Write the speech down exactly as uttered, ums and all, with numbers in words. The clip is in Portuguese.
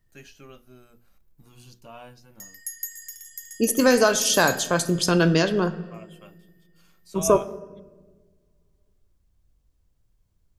textura de, de vegetais, nem nada. E se tiveres olhos fechados, faz-te impressão na mesma? Faz, faz. Só, só...